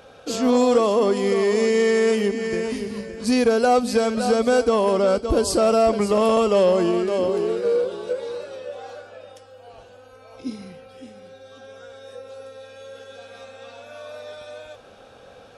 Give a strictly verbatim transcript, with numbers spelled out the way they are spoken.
شوراییم زیر لب زمزمه دارد پسرم لالایی